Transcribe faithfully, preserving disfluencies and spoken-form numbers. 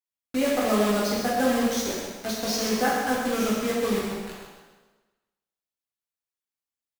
Estudia per la Universitat de Múrcia, especialitat en filosofia política.